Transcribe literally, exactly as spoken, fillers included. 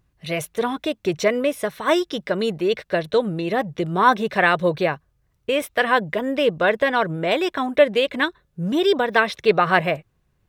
Restaurant के kitchen में सफाई की कमी देखकर तो मेरा दिमाग ही खराब हो गया। इस तरह गंदे बर्तन और मैले काउंटर देखना मेरी बर्दाश्त के बाहर है।